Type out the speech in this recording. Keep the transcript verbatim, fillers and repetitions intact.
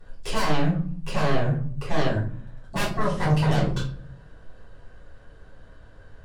Care, care, care. Not both and care.